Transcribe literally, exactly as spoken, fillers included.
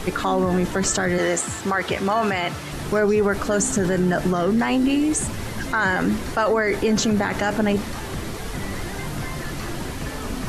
I recall when we first started this market moment where we were close to the low nineties, um, but we're inching back up, and I